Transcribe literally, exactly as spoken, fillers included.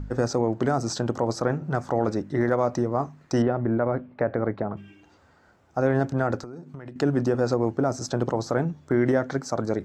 വിദ്യാഭ്യാസ വകുപ്പിലെ assistant professor in nephrology Ezhava തീവ തീയ ബില്ലവ കാറ്റഗറിക്കാണ്. അത് കഴിഞ്ഞാൽ പിന്നെ അടുത്തത് മെഡിക്കൽ വിദ്യാഭ്യാസ വകുപ്പിൽ assistant professor in paediatric surgery